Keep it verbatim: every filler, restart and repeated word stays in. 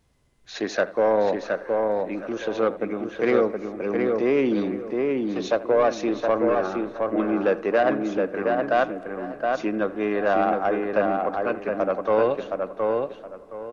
Se sacó, se sacó, incluso yo creo, pregunté y se sacó así en forma unilateral, unilateral, siendo que era algo tan importante para todos, para todos.